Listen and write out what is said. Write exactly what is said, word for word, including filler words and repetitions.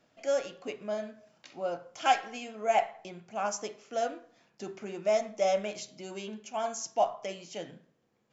equipment were tightly wrapped in plastic film to prevent damage during transportation.